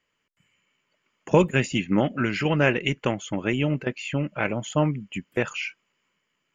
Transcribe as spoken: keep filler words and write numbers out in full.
Progressivement, le journal étend son rayon d'action à l'ensemble du Perche.